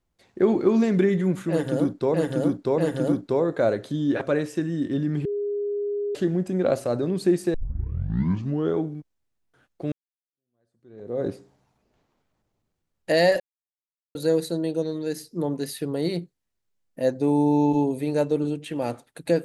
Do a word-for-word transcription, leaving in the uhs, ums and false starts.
Eu, eu lembrei de um filme aqui do Aham, Thor, aham, do aham. Thor, cara, que aparece ele, ele me achei muito engraçado. Eu não sei se é mesmo é o com super-heróis. É, José, se eu não me engano, o nome desse nome desse filme aí é do Vingadores Ultimato. Porque